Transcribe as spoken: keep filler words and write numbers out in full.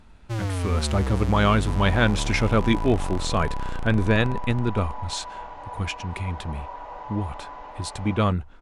At first I covered my eyes with my hands to shut out the awful sight, and then, in the darkness, the question came to me, what is to be done?